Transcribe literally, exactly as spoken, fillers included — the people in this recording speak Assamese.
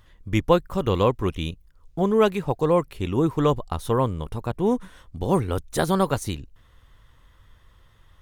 বিপক্ষ দলৰ প্ৰতি অনুৰাগীসকলৰ খেলুৱৈসুলভ আচৰণ নথকাটো বৰ লজ্জাজনক আছিল